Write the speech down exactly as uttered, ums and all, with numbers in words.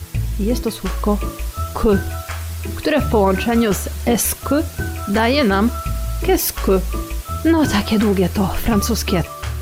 Jest to słówko k, które w połączeniu z est daje nam qu'est-ce que. No takie długie to francuskie